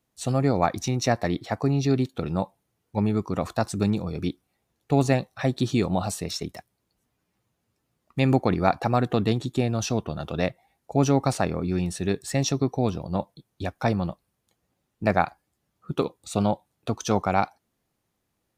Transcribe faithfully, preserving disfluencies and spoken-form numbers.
その量はいちにちあたりひゃくにじゅうリットルのゴミ袋ふたつぶんに及び、当然廃棄費用も発生していた。綿ぼこりは溜まると電気系のショートなどで工場火災を誘引する染色工場の厄介者。だが、ふとその特徴から